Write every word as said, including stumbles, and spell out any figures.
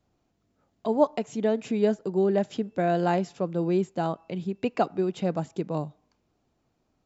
a work accident three years ago left him paralysed from the waist down and he picked up wheelchair basketball